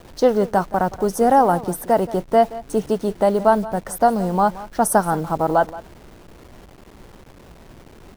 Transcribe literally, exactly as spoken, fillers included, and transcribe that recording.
Жергілікті ақпарат көздері лаңкестік әрекетті Техрики Талибан Пәкістан ұйымы жасағанын хабарлады.